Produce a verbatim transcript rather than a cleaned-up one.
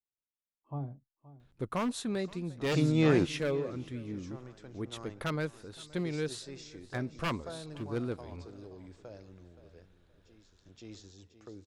The consummating death I show unto you, which becometh a stimulus and promise to the living. Jesus has proved